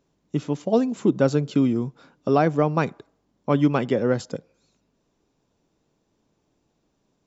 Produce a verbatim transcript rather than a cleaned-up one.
If a falling fruit doesn't kill you, a live round might or you might get arrested